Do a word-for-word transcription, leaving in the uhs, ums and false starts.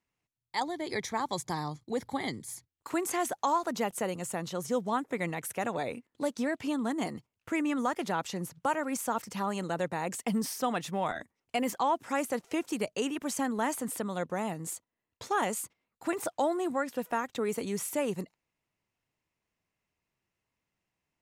Elevate your travel style with Quince. Quince has all the jet-setting essentials you'll want for your next getaway, like European linen, premium luggage options, buttery soft Italian leather bags, and so much more. And is all priced at fifty to eighty percent less than similar brands. Plus, Quince only works with factories that use safe and